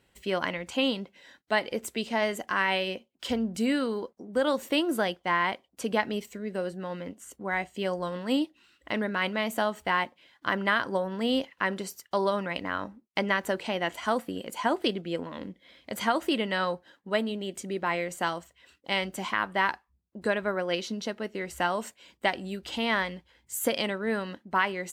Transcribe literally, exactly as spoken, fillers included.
feel entertained, but it's because I can do little things like that to get me through those moments where I feel lonely and remind myself that I'm not lonely. I'm just alone right now. And that's okay. That's healthy. It's healthy to be alone. It's healthy to know when you need to be by yourself and to have that good of a relationship with yourself that you can sit in a room by yourself